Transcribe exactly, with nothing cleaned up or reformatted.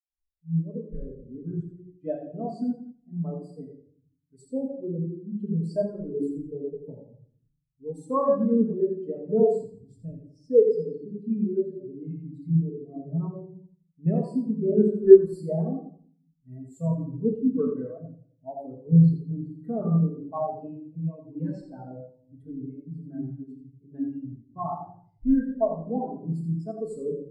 And the other pair of believers, Jeff Nelson and Mike Stanley. I spoke with each of them separately this week over the phone. We'll start here with Jeff Nelson, who spent six of his fifteen years as a Yankees teammate at Mariano. Nelson began his career with Seattle and saw the rookie Rivera offer a glimpse of things to come during the five-game A L D S battle between the Yankees and Mariners in nineteen ninety-five. Here's part one of this week's episode